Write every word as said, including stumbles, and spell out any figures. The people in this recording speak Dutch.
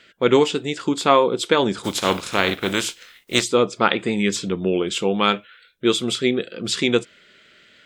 waardoor ze het niet goed zou, het spel niet goed zou begrijpen. Dus is dat, maar ik denk niet dat ze de mol is hoor, maar wil ze misschien, misschien dat